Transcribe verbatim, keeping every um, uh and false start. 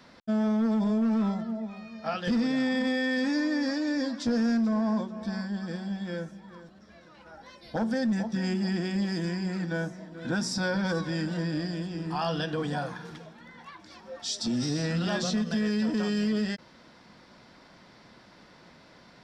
alice noapte o venit din răsărit. Aleluia! Știe și din